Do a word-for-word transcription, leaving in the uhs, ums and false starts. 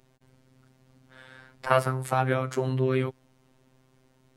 他曾发表众多有